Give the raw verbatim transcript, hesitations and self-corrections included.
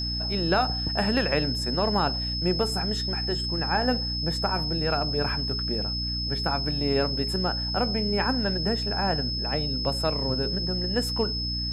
الا اهل العلم سي نورمال. مي بصح مش محتاج تكون عالم باش تعرف باللي ربي رحمته كبيره، باش تعرف باللي ربي تما ربي النعم ما مدهاش العالم، العين البصر مدهم للناس كل.